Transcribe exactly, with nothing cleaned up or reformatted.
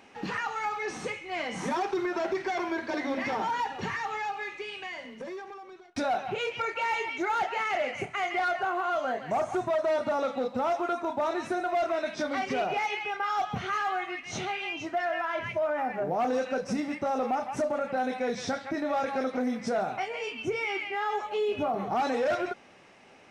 Power over sickness. వ్యాధి మీద అధికారం మీరు కలిగి ఉంటారు. Power over demons. దయ్యముల మీద. He forgave drug addicts and alcoholics. మత్తు పదార్థాలకు త్రాగుడుకు బానిసైన వారిని క్షమించారు. And he gave them all power to change their life forever. వాళ్ళ యొక్క జీవితాలు మార్చబడటానికి శక్తిని వారికి అనుగ్రహించారు. And he did no evil. ఆయన